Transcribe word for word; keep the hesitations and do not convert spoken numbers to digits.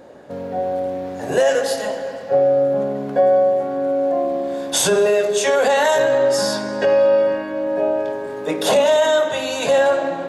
and let us stand. So lift your hands, they can't be held.